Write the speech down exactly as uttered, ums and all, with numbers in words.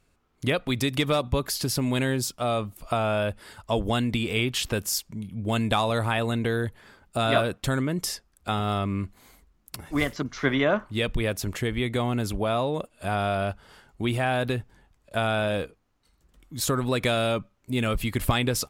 Yep, we did give out books to some winners of uh, a one D H, that's one dollar Highlander uh, yep. tournament. Um, we had some trivia. Yep, we had some trivia going as well. Uh, we had uh, sort of like a, you know, if you could find us